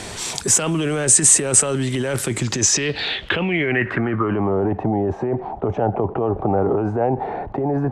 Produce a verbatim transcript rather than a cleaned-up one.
İstanbul Üniversitesi Siyasal Bilgiler Fakültesi Kamu Yönetimi Bölümü öğretim üyesi Doçent Doktor Pınar Özden, Denizli